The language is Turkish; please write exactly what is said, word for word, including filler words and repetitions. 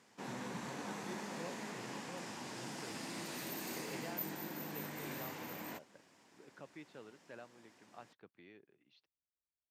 Kapıyı çalarız. Selamünaleyküm. Aç kapıyı. İşte